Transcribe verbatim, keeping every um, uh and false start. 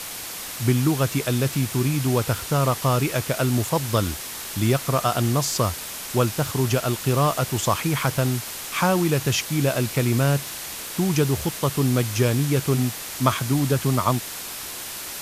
باللغة التي تريد وتختار قارئك المفضل ليقرأ النص ولتخرج القراءة صحيحة. حاول تشكيل الكلمات. توجد خطة مجانية محدودة عن